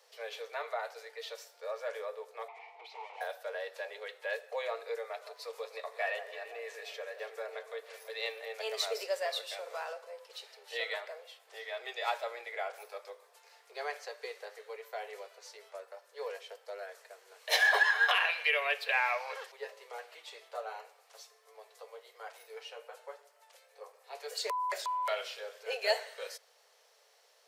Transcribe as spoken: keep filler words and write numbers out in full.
És az nem változik, és azt az előadóknak elfelejteni, hogy te olyan örömet tudsz okozni, akár egy ilyen nézéssel egy embernek, hogy, hogy én... Én, én is mindig az első sorba állok, hogy egy kicsit jusson nekem is. Igen, mindig, általában mindig rád mutatok. Igen, egyszer Péter Fibori felhívott a színpadra. Jól esett a lelkemnek. Nem bírom a csávot. Ugye ti már kicsit talán, azt mondhatom, hogy így már idősebbek vagytok. Hát ez s***-sértő. Igen.